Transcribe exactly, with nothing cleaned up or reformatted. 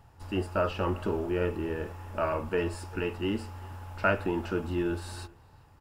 to install Shum tool where the uh, base plate is. Try to introduce